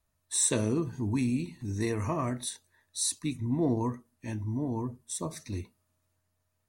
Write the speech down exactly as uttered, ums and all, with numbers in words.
So we, their hearts, speak more and more softly.